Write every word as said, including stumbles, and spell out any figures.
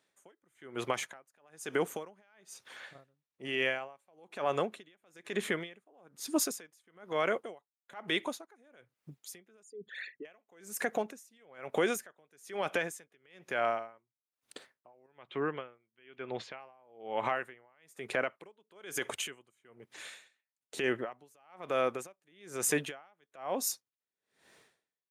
foi pro filme, os machucados que ela recebeu foram reais. Claro. E ela falou que ela não queria fazer aquele filme, e ele falou, se você sair desse filme agora, eu, eu acabei com a sua carreira. Simples assim. E eram coisas que aconteciam, eram coisas que aconteciam até recentemente. A, a Uma Thurman veio denunciar lá o Harvey Weinstein, que era produtor executivo do filme, que abusava da, das atrizes, assediava e tal.